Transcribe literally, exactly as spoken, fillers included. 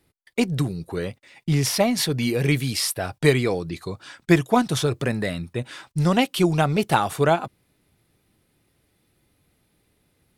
E dunque il senso di rivista, periodico, per quanto sorprendente, non è che una metafora